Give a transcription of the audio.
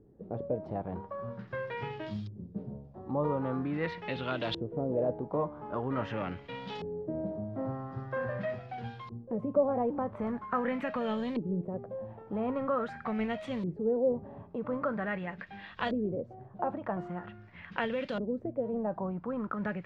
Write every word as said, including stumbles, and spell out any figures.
aspertzearren. Modu honen bidez ez gara surfan geratuko egun osoan. Hasiko gara aipatzen haurrentzako dauden ekintzak. Lehenengoz, komendatzen dizuegu ipuin kontalariak. Adibidez, Afrikan zehar. Alberto Arguzek egindako ipuin kontaketa